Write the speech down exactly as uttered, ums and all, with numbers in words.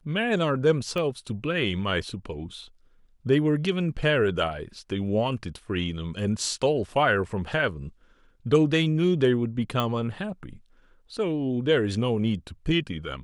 Men are themselves to blame, I suppose. They were given paradise, they wanted freedom, and stole fire from heaven, though they knew they would become unhappy. So there is no need to pity them.